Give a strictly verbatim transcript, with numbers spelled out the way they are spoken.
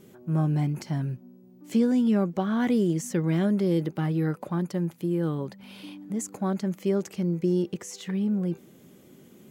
momentum, feeling your body surrounded by your quantum field. This quantum field can be extremely